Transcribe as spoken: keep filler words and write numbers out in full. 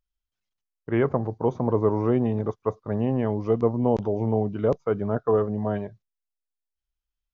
При этом вопросам разоружения и нераспространения уже давно должно уделяться одинаковое внимание.